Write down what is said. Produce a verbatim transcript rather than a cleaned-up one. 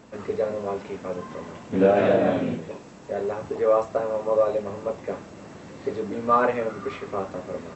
उनके जान माल की हिफाजत फरमा। या अल्लाह तुझे वास्ता है मोहम्मद वाले मोहम्मद का कि जो बीमार हैं उनको शिफा अता फरमा।